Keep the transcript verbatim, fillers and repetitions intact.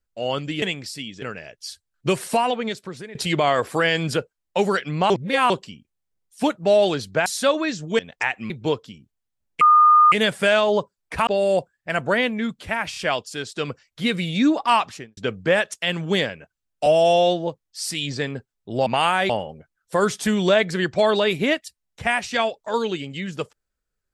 on the Winning Season Internets. The following is presented to you by our friends over at MyBookie. Football is back, so is win at MyBookie. N F L, college ball, and a brand new cash out system give you options to bet and win all season long. First two legs of your parlay hit, cash out early and use the